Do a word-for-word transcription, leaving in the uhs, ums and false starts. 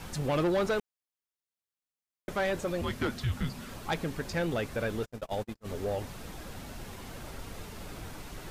It's one of the ones I if I had something like that too, because I can pretend like that I listen to all these on the wall.